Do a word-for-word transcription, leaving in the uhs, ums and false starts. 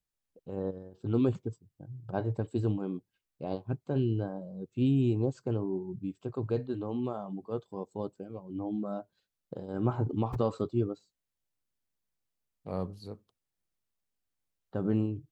آه، في إن هم يختفوا فاهم؟ بعد تنفيذ المهمة. يعني حتى إن آه، في ناس كانوا بيفتكروا بجد إن هم مجرد خرافات فاهم، أو إن هم آه، محض محض أساطير بس. اه بالظبط. طب